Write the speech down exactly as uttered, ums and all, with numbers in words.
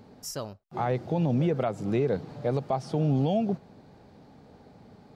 A economia brasileira, ela passou um longo